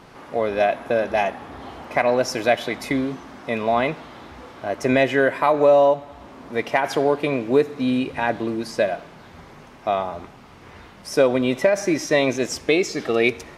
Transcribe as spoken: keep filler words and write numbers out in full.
or that the, that catalyst, there's actually two in line, uh, to measure how well the cats are working with the AdBlue setup. Um, so when you test these things, it's basically